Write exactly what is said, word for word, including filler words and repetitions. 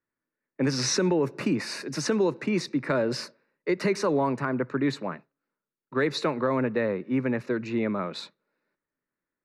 And this is a symbol of peace. It's a symbol of peace because it takes a long time to produce wine. Grapes don't grow in a day, even if they're G M Os.